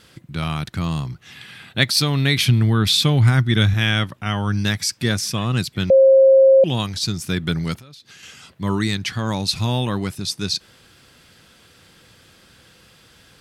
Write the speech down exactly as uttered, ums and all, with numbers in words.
dot com. X-Zone Nation, we're so happy to have our next guests on. It's been long since they've been with us. Marie and Charles Hall are with us this